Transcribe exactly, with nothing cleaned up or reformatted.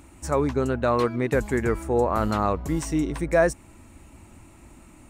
That's how we're gonna download MetaTrader four on our P C. If you guys